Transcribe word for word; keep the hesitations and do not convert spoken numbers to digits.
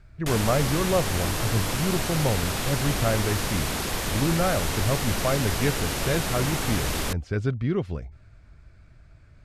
You remind your loved one of a beautiful moment every time they see it. Blue Nile can help you find the gift that says how you feel and says it beautifully.